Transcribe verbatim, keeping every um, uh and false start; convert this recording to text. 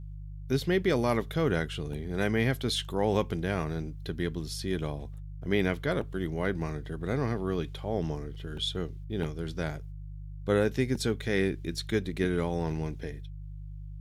This may be a lot of code, actually, and I may have to scroll up and down and to be able to see it all. I mean, I've got a pretty wide monitor, but I don't have a really tall monitor, so, you know, there's that. But I think it's okay. It's good to get it all on one page.